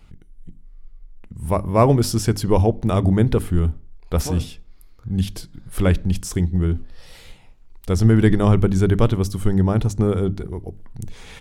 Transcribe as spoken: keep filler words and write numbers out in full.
wa- warum ist das jetzt überhaupt ein Argument dafür, dass Voll. ich nicht, vielleicht nichts trinken will? Da sind wir wieder genau halt bei dieser Debatte, was du vorhin gemeint hast. Ne?